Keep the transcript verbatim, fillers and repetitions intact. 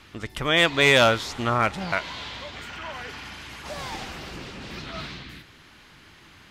The Kamehameha is not that.